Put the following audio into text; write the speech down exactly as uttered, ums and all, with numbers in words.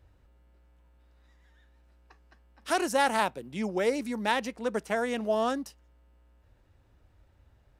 How does that happen? Do you wave your magic libertarian wand?